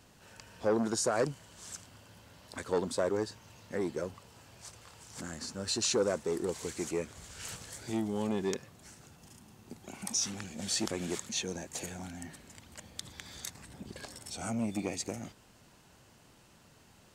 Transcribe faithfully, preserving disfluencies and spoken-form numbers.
Hold him to the side. Like hold him sideways. There you go. Nice. Now let's just show that bait real quick again. He wanted it. Let's see, let me see if I can get show that tail in there. So how many have you guys got?